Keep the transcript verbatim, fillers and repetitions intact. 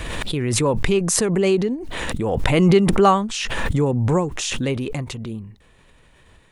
Here is your pig, Sir Blaydon, your pendant, Blanche, your brooch, Lady Enterdean.